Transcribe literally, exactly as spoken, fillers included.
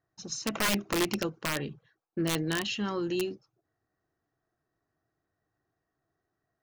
as a separate political party, the National League.